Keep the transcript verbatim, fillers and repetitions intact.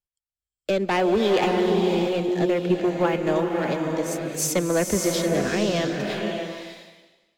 And by we, I mean me and other people who I know who are in this similar position than I am.